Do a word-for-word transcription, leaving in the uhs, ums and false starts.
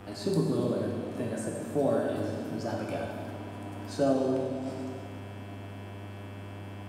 And super glue, like I think I said before, is, is Abigail. So